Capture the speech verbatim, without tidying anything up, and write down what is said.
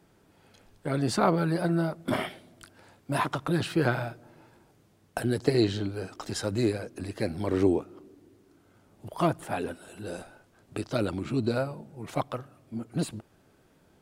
يعني صعبة لأن ما حققناش فيها النتائج الاقتصادية اللي كانت مرجوة، وقعت فعلا البطالة موجودة والفقر نسبة.